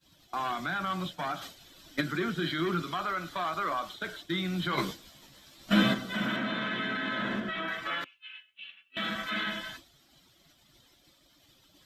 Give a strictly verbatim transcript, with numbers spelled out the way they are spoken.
Our man on the spot introduces you to the mother and father of sixteen children.